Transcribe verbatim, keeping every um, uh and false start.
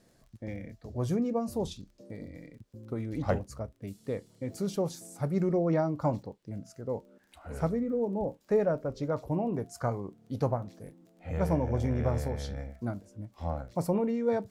えー、とごじゅうにばん装置、えー、という糸を使っていて、はい、通称サビルローヤーンカウントっていうんですけど、はい、サビルローのテーラーたちが好んで使う糸番手がそのごじゅうにばん装置なんですね。はい、まあ、その理由はやっ